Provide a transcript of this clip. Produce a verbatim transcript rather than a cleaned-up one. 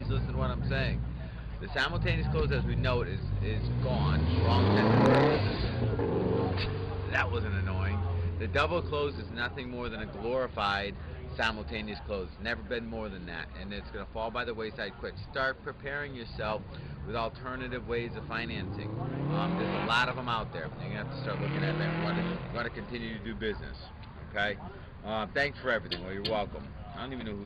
Listen to what I'm saying. The simultaneous close as we know it is is gone. Wrong sentence. That wasn't annoying. The double close is nothing more than a glorified simultaneous close. Never been more than that, and it's going to fall by the wayside quick. Start preparing yourself with alternative ways of financing. Um, there's a lot of them out there. You're going to have to start looking at them. You want to, you want to continue to do business. Okay? Uh, thanks for everything. Well, you're welcome. I don't even know who